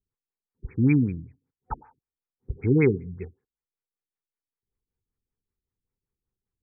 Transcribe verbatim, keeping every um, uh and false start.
P, pig.